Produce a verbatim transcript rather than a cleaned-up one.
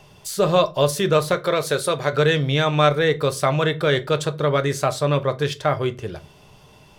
ଶହ ଅଶୀ ଦଶକର ଶେଷ ଭାଗରେ ମିଆଁମାରରେ ଏକ ସାମରିକ ଏକଛତ୍ରବାଦୀ ଶାସନ ପ୍ରତିଷ୍ଠା ହୋଇଥିଲା ।